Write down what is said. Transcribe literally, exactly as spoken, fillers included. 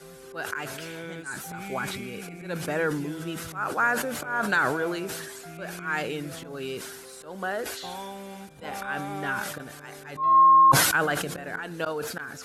but I cannot stop watching it. Is it a better movie plot-wise than Five? Not really, but I enjoy it so much that I'm not gonna. I, I, I like it better. I know it's not as